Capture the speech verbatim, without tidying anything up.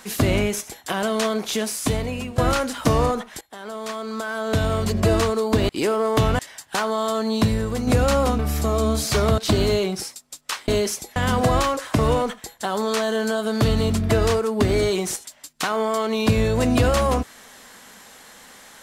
face. I don't want just anyone to hold. I don't want my love to go to waste. You're the one I, I want you and you're beautiful. So chase, chase. I won't hold. I won't let another minute go to waste. I want you and you're